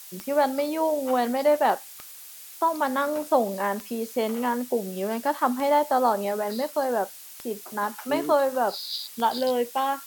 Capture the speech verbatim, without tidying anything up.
ที่แวนไม่ยุ่งแวนไม่ได้แบบต้องมานั่งส่งงานพรีเซนต์งานกลุ่มนี้แวนก็ทำให้ได้ตลอดไงแวนไม่เคยแบบผิดนัดไม่เคยแบบละเลยป่ะ